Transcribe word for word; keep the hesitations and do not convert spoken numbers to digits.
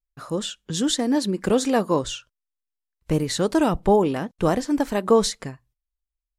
βράχος ζούσε ένας μικρός λαγός. Περισσότερο απ' όλα του άρεσαν τα φραγκόσικα.